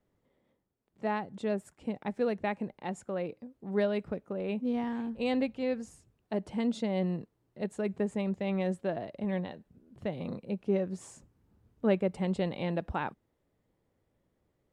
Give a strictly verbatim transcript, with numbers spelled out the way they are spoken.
that just can, I feel like that can escalate really quickly. Yeah. And it gives attention. It's like the same thing as the internet thing. It gives like attention and a platform.